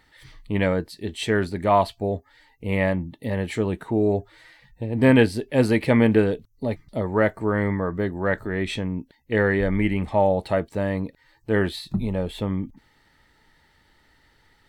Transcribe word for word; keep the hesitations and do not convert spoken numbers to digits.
you know, it's it shares the gospel, and and it's really cool. And then as as they come into like a rec room or a big recreation area, meeting hall type thing, there's, you know, some